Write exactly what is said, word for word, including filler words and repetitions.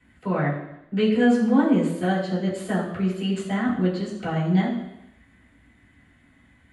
four. Because what is such of itself precedes that which is by it.